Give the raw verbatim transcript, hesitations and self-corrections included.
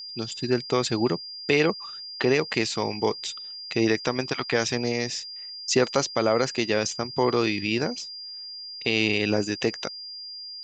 No estoy del todo seguro, pero creo que son bots, que directamente lo que hacen es ciertas palabras que ya están prohibidas, eh, las detectan.